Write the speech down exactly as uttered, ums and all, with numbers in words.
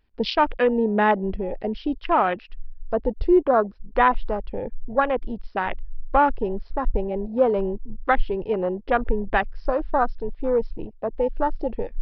The shot only maddened her, and she charged, but the two dogs dashed at her, one at each side, barking, snapping, and yelling, rushing in and jumping back so fast and furiously that they flustered her.